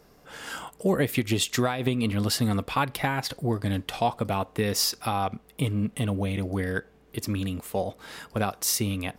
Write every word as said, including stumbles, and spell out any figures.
Or if you're just driving and you're listening on the podcast, we're going to talk about this um, in, in a way to where it's meaningful without seeing it.